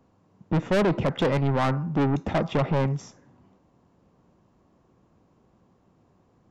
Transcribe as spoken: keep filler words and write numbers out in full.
Before they captured anyone, they would touch your hands.